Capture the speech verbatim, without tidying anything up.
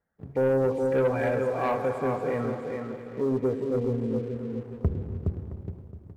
Both still has offices in Uberlingen.